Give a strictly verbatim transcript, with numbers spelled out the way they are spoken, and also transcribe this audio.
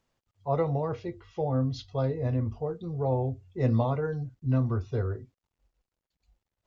Automorphic forms play an important role in modern number theory.